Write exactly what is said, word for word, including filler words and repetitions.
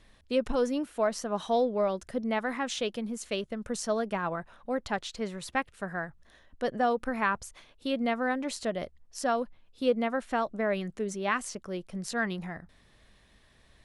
The opposing force of a whole world could never have shaken his faith in Priscilla Gower or touched his respect for her. But though, perhaps, he had never understood it, so he had never felt very enthusiastically concerning her.